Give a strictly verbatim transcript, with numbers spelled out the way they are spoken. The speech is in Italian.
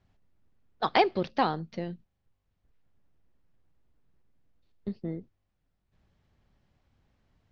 No, è importante. Mhm.